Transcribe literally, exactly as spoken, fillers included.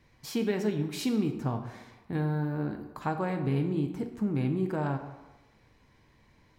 십에서 육십 미터. 어, 과거에 매미, 태풍 매미가